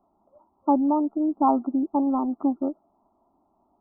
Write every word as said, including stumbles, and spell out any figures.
Edmonton, Calgary and Vancouver.